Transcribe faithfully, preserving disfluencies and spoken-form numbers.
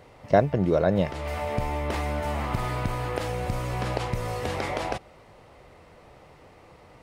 kan penjualannya.